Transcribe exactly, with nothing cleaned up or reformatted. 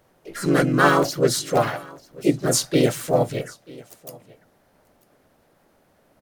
If my mouth was dry, it must be a foveal.